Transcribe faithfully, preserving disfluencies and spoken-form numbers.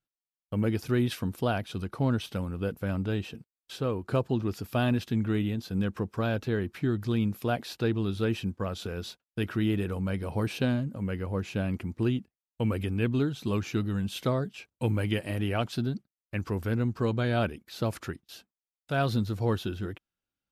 Omega threes from flax are the cornerstone of that foundation. So, coupled with the finest ingredients in their proprietary Pure Glean flax stabilization process, they created Omega Horse-Shine, Omega Horse-Shine Complete, Omega Nibblers, low sugar and starch, Omega Antioxidant, and Proventum Probiotic soft treats. Thousands of horses are